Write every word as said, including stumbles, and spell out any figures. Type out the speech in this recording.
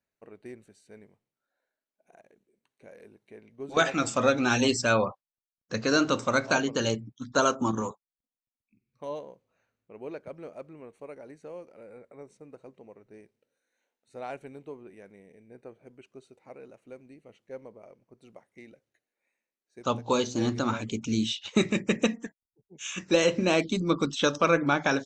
مرتين في السينما. ك- كان الجزء واحنا الاول اتفرجنا عليه سوا. ده كده انت اتفرجت اه عليه ما تلات تلات مرات. اه ما انا بقول لك قبل قبل ما نتفرج عليه سوا، انا انا أصلاً دخلته مرتين. بس انا عارف ان انتوا ب- يعني ان انت ما بتحبش قصة حرق الافلام دي، فعشان كده ما, بقى ما كنتش بحكي لك، طب سيبتك كويس ان انت تتفاجئ ما بقى. حكيتليش. لان اكيد ما كنتش هتفرج معاك على